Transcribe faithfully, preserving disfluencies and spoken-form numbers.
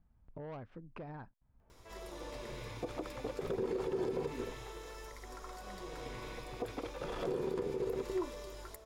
Oh, I forgot.